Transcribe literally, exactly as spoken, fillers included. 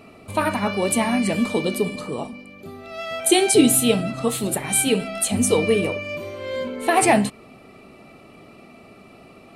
发达国家人口的总和，艰巨性和复杂性前所未有，发展